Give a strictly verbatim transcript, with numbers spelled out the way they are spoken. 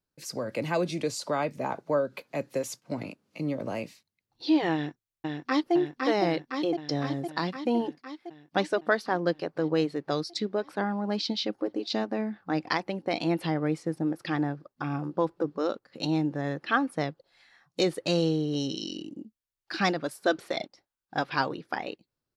life's work, and how would you describe that work at this point in your life? Yeah, uh, I think uh, that I think, it does. I think, I think, I think, like, so first I look at the ways that those two books are in relationship with each other. Like, I think that anti-racism is kind of, um, both the book and the concept is a kind of a subset of how we fight.